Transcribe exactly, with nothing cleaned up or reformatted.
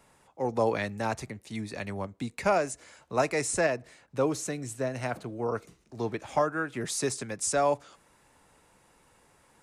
or low end, not to confuse anyone, because like I said, those things then have to work a little bit harder, your system itself.